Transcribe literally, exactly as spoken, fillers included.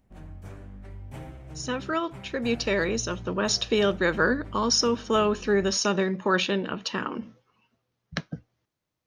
Several tributaries of the Westfield River also flow through the southern portion of town.